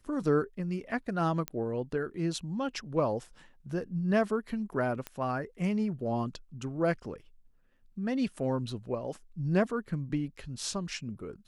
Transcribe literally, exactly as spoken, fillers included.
Further, in the economic world, there is much wealth that never can gratify any want directly. Many forms of wealth never can be consumption goods.